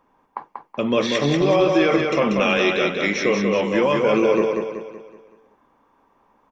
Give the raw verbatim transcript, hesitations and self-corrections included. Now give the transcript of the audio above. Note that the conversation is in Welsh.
Ymosgodd i'r tonnau gan geisio nofio felwr.